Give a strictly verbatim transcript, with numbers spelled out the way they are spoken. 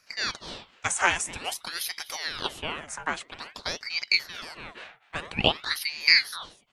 Das heißt, muskulische Übungen, zum Beispiel den Drehkreisen, wenn du ihn trainierst,